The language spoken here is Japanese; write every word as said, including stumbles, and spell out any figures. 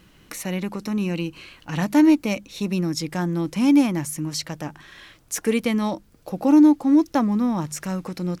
されることにより、改めて日々の時間の丁寧な過ごし方、作り手の心のこもったものを扱うことの